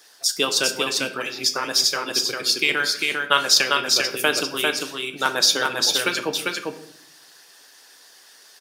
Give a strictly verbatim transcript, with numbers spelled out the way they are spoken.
skill set, skill set, brings. He's not necessarily the quickest skater, skater, not necessarily, not necessarily defensively, defensively, not necessarily, not necessarily physical, physical.